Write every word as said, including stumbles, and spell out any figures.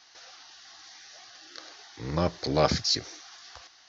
на плавки.